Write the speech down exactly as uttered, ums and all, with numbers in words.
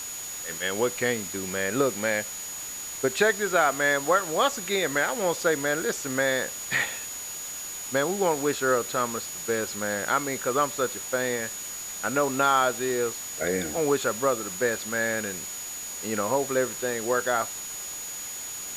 Hey, man, what can you do, man? Look, man. But check this out, man. Once again, man, I want to say, man, listen, man. Man, we want to wish Earl Thomas the best, man. I mean, because I'm such a fan. I know Nas is. I am. I want to wish our brother the best, man. And, you know, hopefully everything work out